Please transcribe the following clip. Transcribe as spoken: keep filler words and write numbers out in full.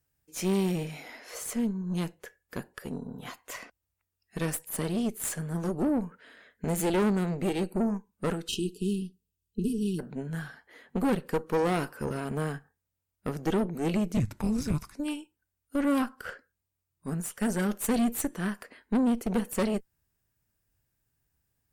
Идти все нет как нет. Расцарится на лугу, на зеленом берегу ручейки. Видно, горько плакала она. Вдруг глядит, ползет к ней рак. Он сказал царице так: мне тебя, царица,